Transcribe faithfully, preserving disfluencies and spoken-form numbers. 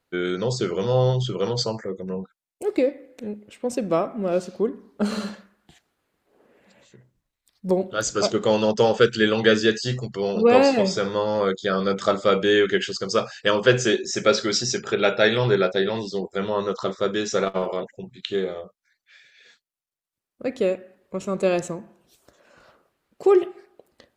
Euh, non, c'est vraiment, c'est vraiment simple comme langue. Ok, je pensais pas. Ouais, c'est cool. Bon. Ah, c'est parce que quand on entend en fait les langues asiatiques, on, peut, on pense Ouais, forcément euh, qu'il y a un autre alphabet ou quelque chose comme ça. Et en fait, c'est c'est parce que aussi c'est près de la Thaïlande et la Thaïlande, ils ont vraiment un autre alphabet, ça a l'air euh, compliqué. euh. ok. Bon, c'est intéressant. Cool.